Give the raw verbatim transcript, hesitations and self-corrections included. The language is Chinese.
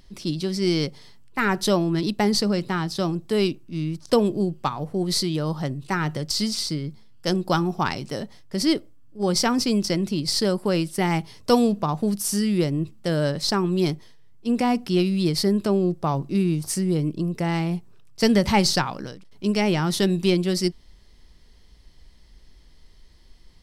题就是大众，我们一般社会大众对于动物保护是有很大的支持跟关怀的，可是我相信整体社会在动物保护资源的上面，应该给予野生动物保育资源应该真的太少了，应该也要顺便就是